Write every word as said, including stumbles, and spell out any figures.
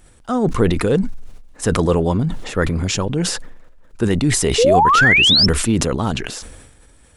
"Oh, pretty good," said the little woman, shrugging her shoulders. "Though they do say she overcharges and underfeeds her lodgers."